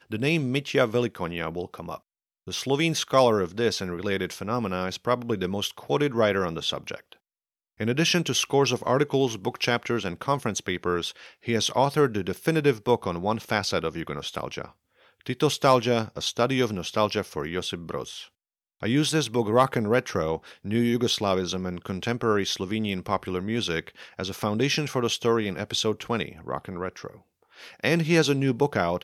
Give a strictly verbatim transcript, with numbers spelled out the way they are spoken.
the name Mitja Velikonja will come up. The Slovene scholar of this and related phenomena is probably the most quoted writer on the subject. In addition to scores of articles, book chapters, and conference papers, he has authored the definitive book on one facet of Jugonostalgia, Titostalgia, a study of nostalgia for Josip Broz. I use this book Rock and Retro, New Yugoslavism and Contemporary Slovenian Popular Music as a foundation for the story in episode twenty, Rock and Retro. And he has a new book out,